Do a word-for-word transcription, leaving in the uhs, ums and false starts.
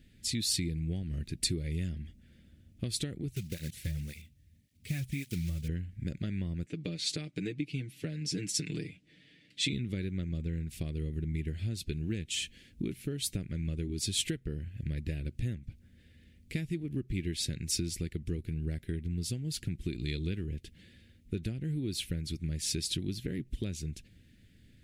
two C in Walmart at two a.m. I'll start with the Bennett family. Kathy, the mother, met my mom at the bus stop, and they became friends instantly. She invited my mother and father over to meet her husband, Rich, who at first thought my mother was a stripper and my dad a pimp. Kathy would repeat her sentences like a broken record and was almost completely illiterate. The daughter who was friends with my sister was very pleasant.